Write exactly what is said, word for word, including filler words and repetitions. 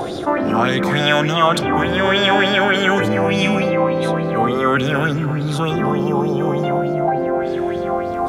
I cannot bear burdens alone.